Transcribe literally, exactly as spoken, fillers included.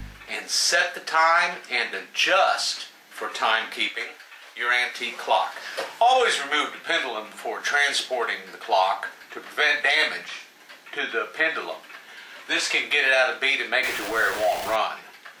and set the time and adjust for timekeeping your antique clock. Always remove the pendulum before transporting the clock to prevent damage to the pendulum. This can get it out of beat and make it to where it won't run.